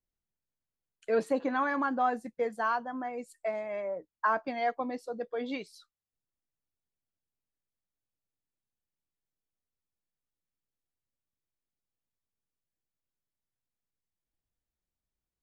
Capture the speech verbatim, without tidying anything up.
Eu sei que não é uma dose pesada, mas é, a apneia começou depois disso.